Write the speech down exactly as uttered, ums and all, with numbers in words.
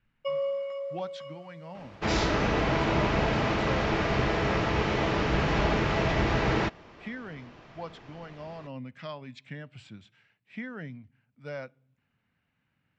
What's going on? Hearing what's going on on the college campuses, hearing that